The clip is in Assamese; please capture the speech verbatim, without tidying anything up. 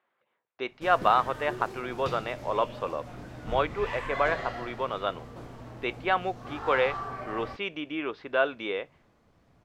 তেতিয়া বাহঁতে সাঁতুৰিব জানে অলপ চলপ, মইতো একেবাৰে সাঁতুৰিব নাজানো। তেতিয়া মোক কি কৰে, ৰছী দি দি ৰছীডাল দিয়ে,